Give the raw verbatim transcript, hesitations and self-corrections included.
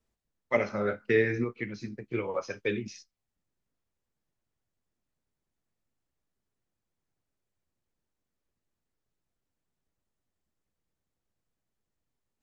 para saber qué es lo que uno siente que lo va a hacer feliz.